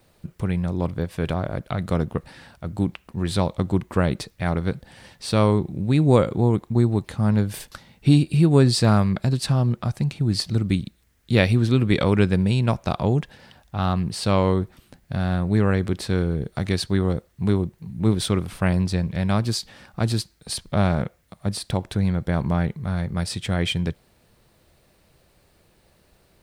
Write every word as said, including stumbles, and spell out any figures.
put in a lot of effort. I I got a a good result, a good grade out of it. So we were we were kind of he he was um at the time I think he was a little bit yeah he was a little bit older than me, not that old. Um, so uh, we were able to I guess we were we were we were sort of friends, and, and I just I just uh, I just talked to him about my my, my situation that.